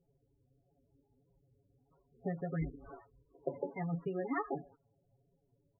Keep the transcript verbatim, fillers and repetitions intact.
says the branch. And we'll see what happens.